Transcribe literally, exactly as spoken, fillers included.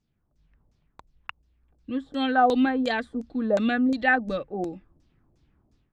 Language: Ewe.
Nusrɔ̃lawo meyia suku le memliɖagbe o.